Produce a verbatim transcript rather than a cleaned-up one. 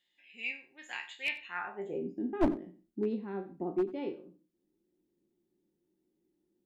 who was actually a part of the Jameson family. We have Bobby Dale.